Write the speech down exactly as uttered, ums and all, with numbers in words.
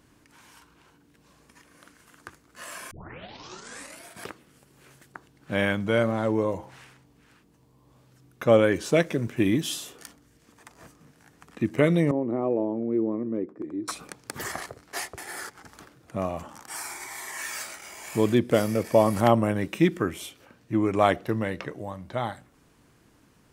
And then I will cut a second piece, depending on how long we want to make these. Uh, will depend upon how many keepers you would like to make at one time.